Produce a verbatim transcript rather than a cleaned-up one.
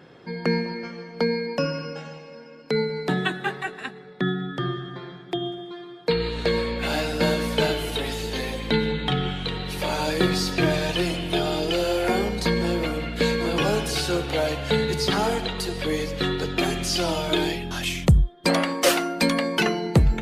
Spreading all around my room, my world's so bright, it's hard to breathe, but that's alright.